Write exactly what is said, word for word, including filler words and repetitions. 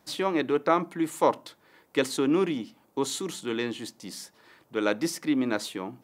est d'autant plus forte qu'elle se nourrit aux sources de l'injustice, de la discrimination